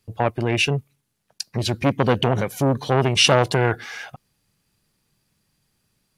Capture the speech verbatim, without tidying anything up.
population. These are people that don't have food, clothing, shelter.